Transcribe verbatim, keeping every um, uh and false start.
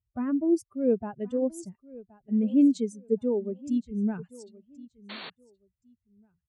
Brambles grew about the doorstep, and the hinges of the door were deep in rust.